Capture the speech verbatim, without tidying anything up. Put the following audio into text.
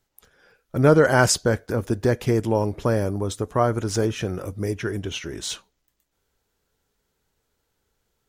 Another aspect of the decade-long plan was the privatization of major industries.